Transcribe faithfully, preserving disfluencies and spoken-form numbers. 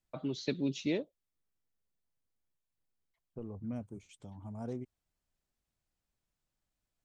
आप मुझसे पूछिए। चलो मैं पूछता हूँ। हमारे भी